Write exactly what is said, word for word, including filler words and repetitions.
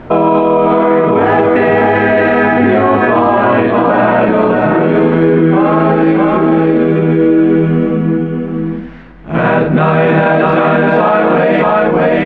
At night, at times I wait, I wait.